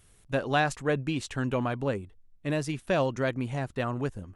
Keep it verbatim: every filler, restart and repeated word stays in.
That last red beast turned on my blade, and as he fell dragged me half down with him.